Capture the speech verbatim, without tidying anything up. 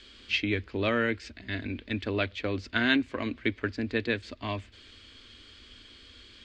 Shia clerics and intellectuals and from representatives of